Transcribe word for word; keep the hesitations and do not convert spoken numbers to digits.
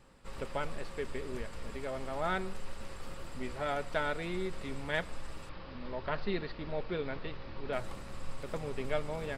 depan S P B U ya. Jadi kawan-kawan bisa cari di map lokasi Rizky Mobil, nanti udah ketemu, tinggal mau yang